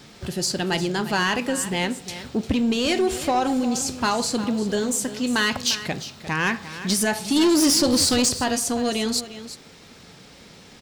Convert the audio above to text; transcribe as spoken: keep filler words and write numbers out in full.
Professora Marina Vargas, né? O primeiro Fórum Municipal sobre Mudança Climática, tá? Desafios e soluções para São Lourenço